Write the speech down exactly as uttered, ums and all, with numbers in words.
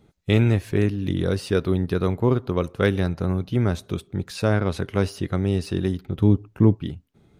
N F L-i asjatundjad on korduvalt väljendanud imestust, miks säärase klassiga mees ei leidnud uut klubi.